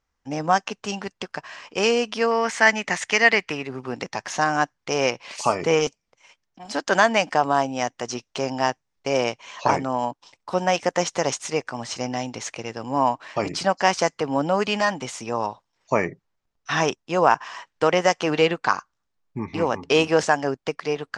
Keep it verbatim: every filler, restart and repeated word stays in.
ね、マーケティングっていうか、営業さんに助けられている部分でたくさんあって、はい。で、ちょっと何年か前にやった実験があって、はい。あの、こんな言い方したら失礼かもしれないんですけれども、はい。うちの会社って物売りなんですよ。はい。はい。要は、どれだけ売れるか。うん、うん、要はうん、うん。営業さんが売ってくれる